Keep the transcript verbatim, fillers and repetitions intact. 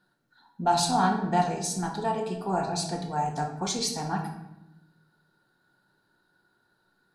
Basoan, berriz, naturarekiko errespetua eta ekosistemak